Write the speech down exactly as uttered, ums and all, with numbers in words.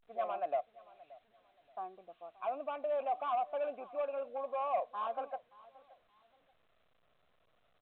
ഞാൻ വന്നല്ലോ. അതൊന്നും പണ്ട് കാര്യമില്ല. ഒക്കെ അവസ്ഥകളും ചുറ്റുപാടുകളും കൂടുമ്പോ ആളുകൾക്ക്